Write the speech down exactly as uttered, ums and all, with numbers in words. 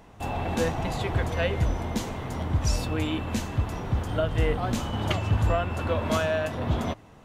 The District Grip tape, sweet, love it. Front, I got my uh,